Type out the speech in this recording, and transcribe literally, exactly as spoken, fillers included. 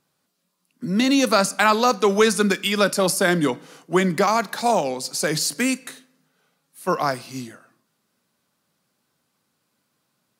Many of us, and I love the wisdom that Eli tells Samuel, when God calls, say, speak, for I hear.